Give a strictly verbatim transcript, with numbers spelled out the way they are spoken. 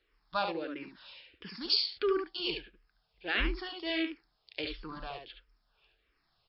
varoniem. Tas viss tur ir. Rains redzēja, es to redzu.